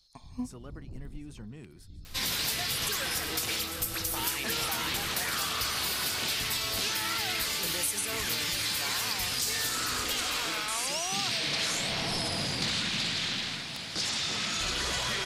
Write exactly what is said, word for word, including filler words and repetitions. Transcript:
celebrity interviews or news. Fine, fine. This is over. Bye.